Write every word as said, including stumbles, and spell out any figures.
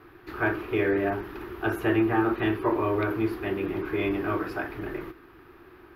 criteria of setting down a plan for oil revenue spending and creating an oversight committee.